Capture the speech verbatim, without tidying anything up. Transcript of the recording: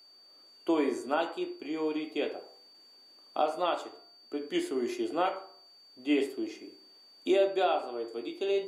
то есть знаки приоритета, а значит, предписывающий знак действующий и обязывает водителя